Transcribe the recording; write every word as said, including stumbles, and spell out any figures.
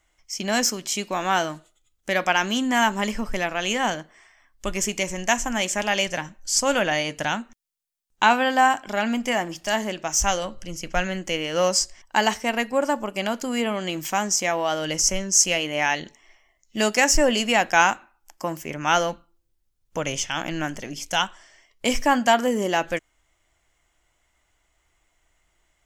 sino de su chico amado. Pero para mí nada más lejos que la realidad, porque si te sentás a analizar la letra, solo la letra, habla realmente de amistades del pasado, principalmente de dos, a las que recuerda porque no tuvieron una infancia o adolescencia ideal. Lo que hace Olivia acá, confirmado por ella en una entrevista, es cantar desde la perspectiva